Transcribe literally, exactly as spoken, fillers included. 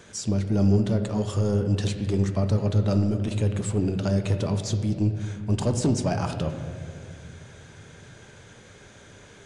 Zum Beispiel am Montag auch äh, im Testspiel gegen Sparta Rotterdam eine Möglichkeit gefunden, eine Dreierkette aufzubieten und trotzdem zwei Achter.